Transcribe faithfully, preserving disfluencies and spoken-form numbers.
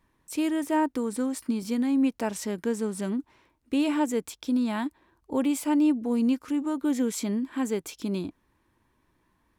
सेरोजा द'जौ स्निजिनै मिटारसो गोजौजों, बे हाजो थिखिनिया अडिशानि बयनिख्रुइबो गोजौसिन हाजो थिखिनि।